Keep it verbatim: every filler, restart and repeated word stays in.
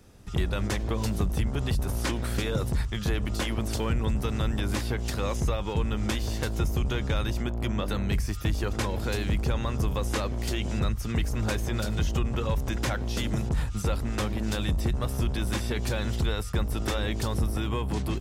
Jeder merkt, bei unserem Team bin ich das Zugpferd. Die J B T-Wins freuen untereinander sicher krass, aber ohne mich hättest du da gar nicht mitgemacht. Dann mix ich dich auch noch, ey, wie kann man sowas abkriegen? Anzumixen heißt in eine Stunde auf den Takt schieben. Sachen Originalität machst du dir sicher keinen Stress. Ganze drei Accounts in Silber, wo du